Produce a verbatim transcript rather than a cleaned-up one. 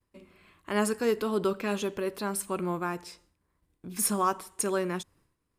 A na základe toho dokáže pretransformovať vzhľad celej našej